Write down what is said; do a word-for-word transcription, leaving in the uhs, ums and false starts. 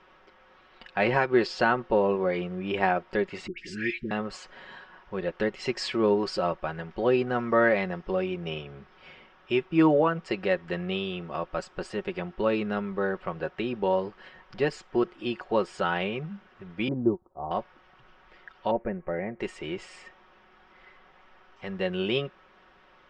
I have your sample wherein we have thirty-six items with the thirty-six rows of an employee number and employee name. If you want to get the name of a specific employee number from the table, just put equal sign, VLOOKUP, open parenthesis, and then link